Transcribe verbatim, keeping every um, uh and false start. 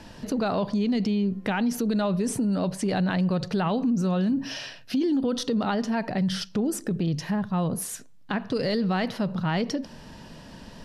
Sogar auch jene, die gar nicht so genau wissen, ob sie an einen Gott glauben sollen. Vielen rutscht im Alltag ein Stoßgebet heraus. Aktuell weit verbreitet.